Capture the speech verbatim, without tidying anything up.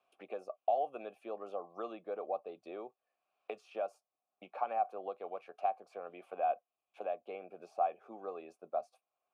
because all of the midfielders are really good at what they do. It's just you kind of have to look at what your tactics are going to be for that for that game to decide who really is the best